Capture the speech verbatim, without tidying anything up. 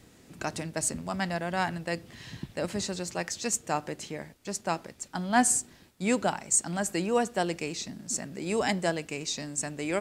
got to invest in women, da, da, da, and the, the official just like, just stop it here, just stop it. Unless you guys, unless the U S delegations and the U N delegations and the